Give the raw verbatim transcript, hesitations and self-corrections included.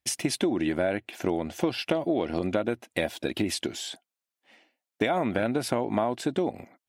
ett historieverk från första århundradet efter Kristus. Det användes av Mao Zedong